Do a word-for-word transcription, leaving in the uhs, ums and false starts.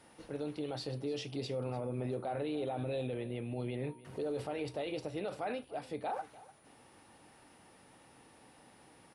Perdón, tiene más sentido si quieres llevar un medio carry y el hambre le venía muy bien. Cuidado que Fanic está ahí. ¿Qué está haciendo Fanic? ¿A F K?